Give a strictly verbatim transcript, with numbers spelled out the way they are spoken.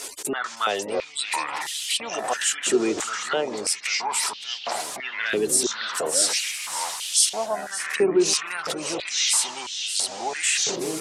нормальный. Снюга подшучивает над нами из-за того, что нам не нравится Битлз. Словом, первый взгляд уютное семейное сборище